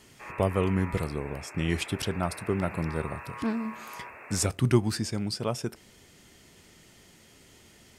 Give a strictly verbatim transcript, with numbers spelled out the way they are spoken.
Byla velmi brzo vlastně, ještě před nástupem na konzervatoř. Mm. Za tu dobu si se musela setkat